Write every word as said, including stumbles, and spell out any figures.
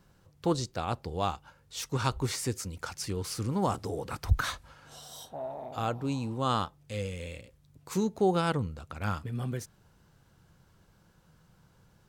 閉じた後は宿泊施設に活用するのはどうだとか、あるいは、えー、空港があるんだから